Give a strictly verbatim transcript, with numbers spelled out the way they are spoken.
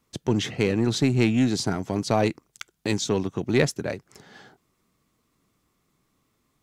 It's a bunch here, and you'll see here user sound fonts. I installed a couple yesterday.